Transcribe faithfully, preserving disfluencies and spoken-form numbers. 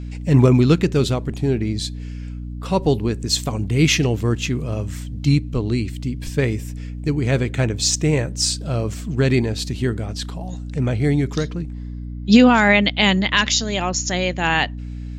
And when we look at those opportunities, coupled with this foundational virtue of deep belief, deep faith, that we have a kind of stance of readiness to hear God's call. Am I hearing you correctly? You are, and, and actually I'll say that